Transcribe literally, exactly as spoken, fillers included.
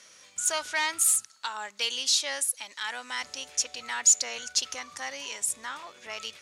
So, friends, our delicious and aromatic Chettinad style chicken curry is now ready